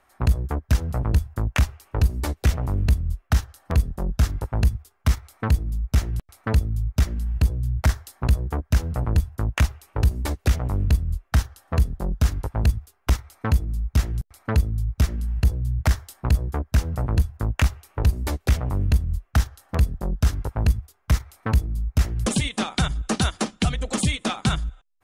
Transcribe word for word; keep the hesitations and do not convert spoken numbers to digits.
Cosita, uh, uh, dame tu cosita, uh.